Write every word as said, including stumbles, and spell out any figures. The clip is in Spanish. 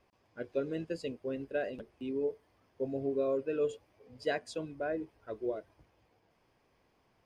Actualmente se encuentra en activo como jugador de los Jacksonville Jaguars.